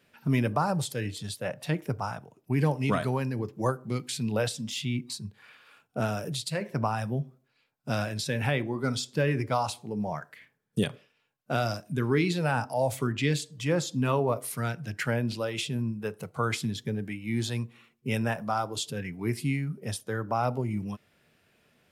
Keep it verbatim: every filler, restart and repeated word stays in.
I mean, a Bible study is just that. Take the Bible. We don't need right. to go in there with workbooks and lesson sheets. And uh, just take the Bible uh, and saying, hey, we're going to study the Gospel of Mark. Yeah. Uh, the reason I offer just, just know up front the translation that the person is going to be using in that Bible study with you. It's their Bible. You want